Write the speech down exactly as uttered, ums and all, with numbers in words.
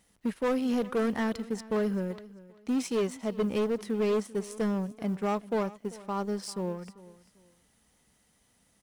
Before he had grown out of his boyhood, Theseus had been able to raise the stone and draw forth his father's sword.